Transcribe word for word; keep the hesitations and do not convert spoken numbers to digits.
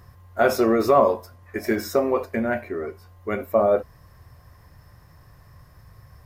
As a result, it is somewhat inaccurate when fired.